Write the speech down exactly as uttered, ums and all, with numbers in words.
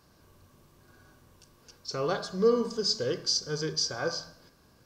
So let's move the sticks, as it says,